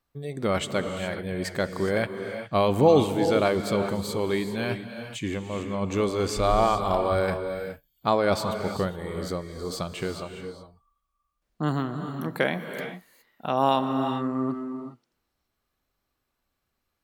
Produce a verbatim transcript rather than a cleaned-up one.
Nikto až tak nejak nevyskakuje. Wolves vyzerajú celkom solídne, čiže možno Jose Sa, ale, ale ja som spokojný so, so Sanchezom. Uh-huh, OK. Um,